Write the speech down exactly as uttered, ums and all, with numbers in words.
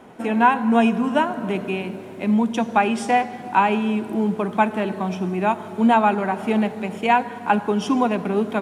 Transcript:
No hay duda de que en muchos países hay un, por parte del consumidor una valoración especial al consumo de productos